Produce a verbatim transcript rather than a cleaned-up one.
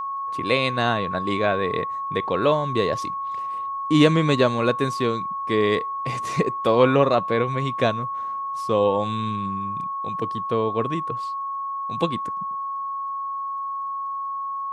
chilena, hay una liga de, de Colombia y así. Y a mí me llamó la atención que este, todos los raperos mexicanos son un poquito gorditos. Un poquito.